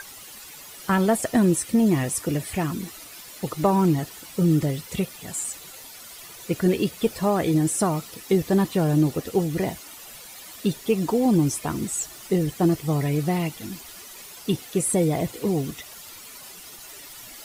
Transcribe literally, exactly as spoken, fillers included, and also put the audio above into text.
Allas önskningar skulle fram och barnet undertryckas. Det kunde icke ta i en sak utan att göra något orätt. Icke gå någonstans utan att vara i vägen. Icke säga ett ord